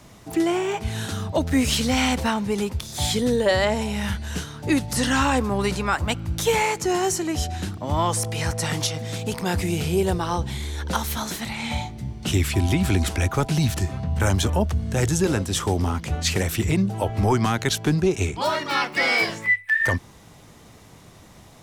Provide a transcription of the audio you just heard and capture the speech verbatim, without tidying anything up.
Blij op uw glijbaan wil ik glijden. Uw draaimolen die maakt mij keiduizelig. Oh, speeltuintje, ik maak u helemaal afvalvrij. Geef je lievelingsplek wat liefde. Ruim ze op tijdens de lenteschoonmaak. Schrijf je in op mooimakers punt be. Mooimakers!